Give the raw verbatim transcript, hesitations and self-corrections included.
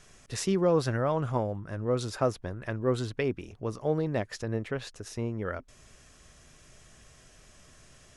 To see Rose in her own home, and Rose's husband, and Rose's baby, was only next in interest to seeing Europe.